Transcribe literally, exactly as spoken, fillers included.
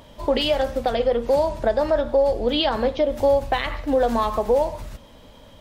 குடியரசுத் தலைவருக்கோ பிரதமருக்கோ உரிய அமைச்சருக்கோ ஃபேக்ஸ் மூலமாகவோ